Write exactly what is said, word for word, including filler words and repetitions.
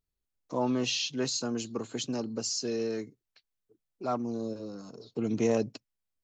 هو مش لسه مش بروفيشنال، بس لعب في اولمبياد.